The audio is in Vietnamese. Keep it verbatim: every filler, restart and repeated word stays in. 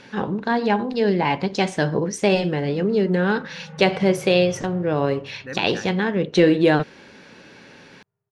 Hổng có giống như là nó cho sở hữu xe mà là giống như nó cho thuê xe xong rồi Đếm chạy cho chạy. nó rồi trừ giờ.